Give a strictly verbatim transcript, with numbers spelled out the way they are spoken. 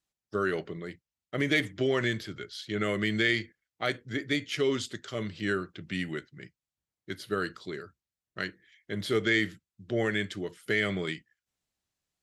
very openly. I mean, they've born into this, you know, I mean, they, I, they, they chose to come here to be with me. It's very clear, right? And so they've born into a family